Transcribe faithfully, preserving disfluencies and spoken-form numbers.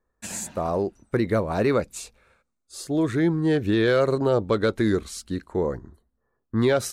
стал приговаривать: «Служи мне верно, богатырский конь, не